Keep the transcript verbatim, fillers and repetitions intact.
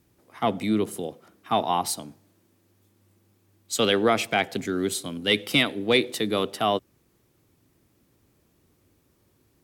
How beautiful, how awesome. So they rush back to Jerusalem. They can't wait to go tell